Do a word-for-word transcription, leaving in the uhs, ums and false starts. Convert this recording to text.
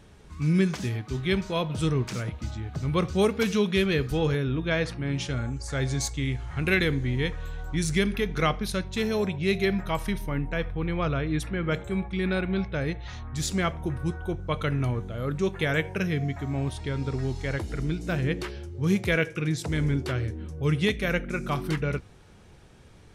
मिलते हैं, तो गेम को आप जरूर ट्राई कीजिए। नंबर फोर पे जो गेम है वो है लुगाइस मैंशन। साइज इसकी हंड्रेड एम बी है। इस गेम के ग्राफिक्स अच्छे हैं और ये गेम काफ़ी फन टाइप होने वाला है। इसमें वैक्यूम क्लीनर मिलता है जिसमें आपको भूत को पकड़ना होता है और जो कैरेक्टर है मिकी माउस के अंदर वो कैरेक्टर मिलता है, वही कैरेक्टर इसमें मिलता है और ये कैरेक्टर काफ़ी डर